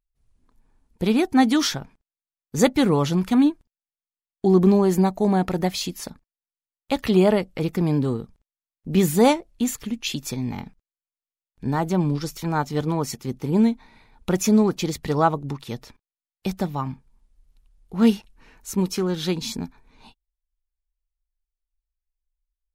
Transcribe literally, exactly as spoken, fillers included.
«Привет, Надюша! За пироженками?» — улыбнулась знакомая продавщица. «Эклеры рекомендую. Безе исключительное». Надя мужественно отвернулась от витрины, протянула через прилавок букет. «Это вам». «Ой!» — смутилась женщина.